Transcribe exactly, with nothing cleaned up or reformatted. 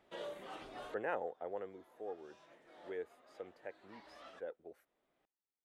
For now, I want to move forward with some techniques that will